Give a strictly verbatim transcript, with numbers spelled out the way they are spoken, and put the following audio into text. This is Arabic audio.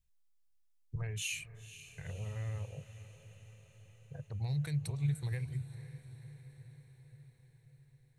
ماشي. آه... طب ممكن تقول لي في مجال ايه؟